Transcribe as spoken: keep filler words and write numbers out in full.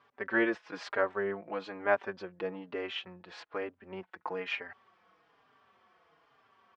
The greatest discovery was in methods of denudation displayed beneath the glacier.